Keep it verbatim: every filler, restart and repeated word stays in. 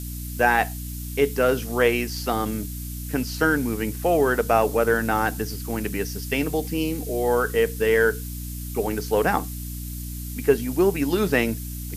that it does raise some concern moving forward about whether or not this is going to be a sustainable team or if they're going to slow down. Because you will be losing the